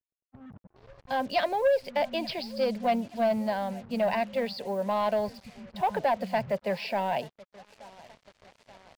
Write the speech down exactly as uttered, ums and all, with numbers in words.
Um, yeah, I'm always uh, interested when, when um, you know, actors or models talk about the fact that they're shy.